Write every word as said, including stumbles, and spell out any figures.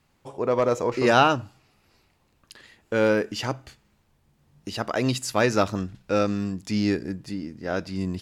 Oder war das auch schon? Ja, äh, ich habe ich hab eigentlich zwei Sachen, ähm, die, die, ja, die nicht